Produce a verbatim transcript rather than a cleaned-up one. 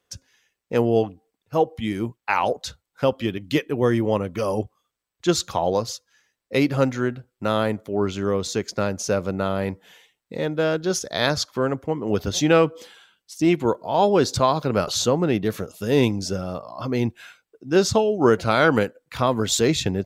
and we'll help you out, help you to get to where you want to go, just call us, eight hundred, nine four zero, six nine seven nine, and uh, just ask for an appointment with us. You know, Steve, we're always talking about so many different things. Uh, I mean, this whole retirement conversation, it,